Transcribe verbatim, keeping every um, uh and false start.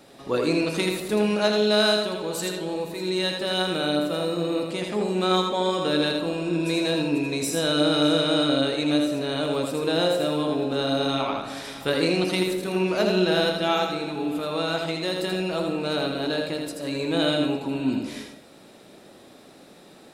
وإن خفتم ألا تقسطوا في اليتامى فانكحوا ما طاب لكم من النساء مثنى وثلاث ورباع فإن خفتم ألا تعدلوا فواحدة أو ما ملكت أيمانكم